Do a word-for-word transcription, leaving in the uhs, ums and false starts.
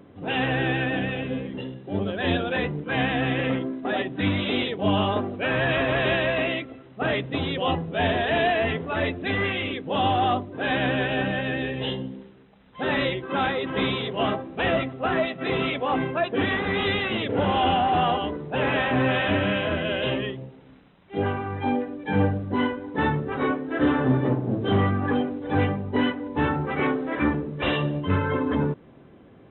Weg, ohne Weltrecht weg, leit sie was weg, leit sie was weg, leit sie was weg. Weg, leit sie was weg, leit sie was, leit sie was weg.